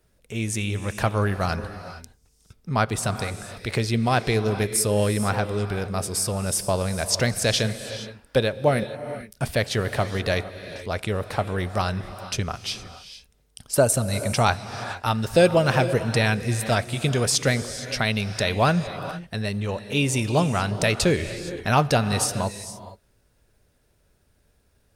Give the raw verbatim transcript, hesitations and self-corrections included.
easy recovery run might be something, because you might be a little bit sore, you might have a little bit of muscle soreness following that strength session, but it won't affect your recovery day, like your recovery run, too much. So that's something you can try. Um, the third one I have written down is like you can do a strength training day one and then your easy long run day two. And I've done this multiple